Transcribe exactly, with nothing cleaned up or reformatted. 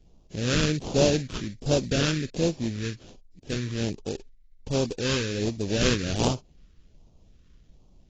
And instead, you put down the cookies if things weren't told early the way they are.